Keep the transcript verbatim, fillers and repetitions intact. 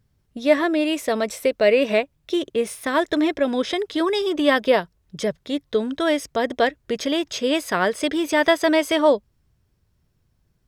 यह मेरी समझ से परे है कि इस साल तुम्हें प्रमोशन क्यों नहीं दिया गया, जबकि तुम तो इस पद पर पिछले छः साल से भी ज़्यादा समय से हो।